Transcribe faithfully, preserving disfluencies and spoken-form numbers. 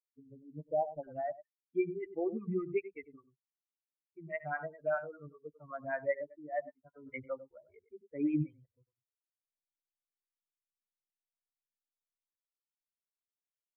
जिंदगी में क्या चल रहा है, ये ये थोड़ी म्यूजिक के थ्रू कि मैं गाने लगा रहा हूँ, लोगों को समझ आ जाएगा कि यार इसका तो ब्रेकअप हुआ, ये चीज सही नहीं है।